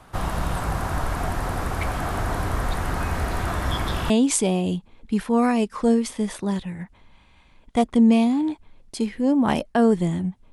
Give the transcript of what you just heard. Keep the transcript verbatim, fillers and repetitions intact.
I say, before I close this letter, that the man to whom I owe them